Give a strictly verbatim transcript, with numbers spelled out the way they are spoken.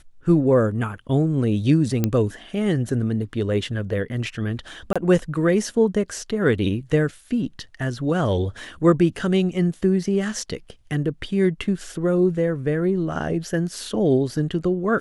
who were not only using both hands in the manipulation of their instrument, but with graceful dexterity their feet as well, were becoming enthusiastic and appeared to throw their very lives and souls into the work.